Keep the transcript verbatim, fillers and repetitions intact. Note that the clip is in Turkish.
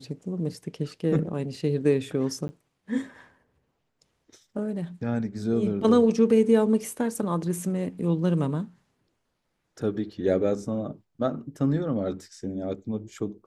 Gerçekten ama işte keşke aynı şehirde yaşıyor olsa. Öyle. Yani güzel İyi. Bana olurdu. ucube hediye almak istersen adresimi yollarım hemen. Tabii ki. Ya ben sana ben tanıyorum artık seni. Ya. Aklımda birçok